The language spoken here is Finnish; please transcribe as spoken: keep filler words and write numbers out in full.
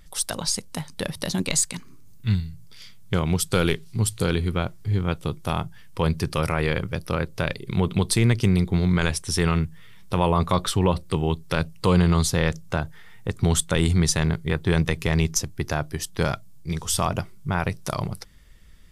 keskustella sitten työyhteisön kesken. Mm. Joo, musta oli, musta oli hyvä, hyvä tota, pointti toi rajojen veto, mutta mut siinäkin niin kuin mun mielestä siinä on tavallaan kaksi ulottuvuutta. Et toinen on se, että et musta ihmisen ja työntekijän itse pitää pystyä niin kuin saada määrittää omat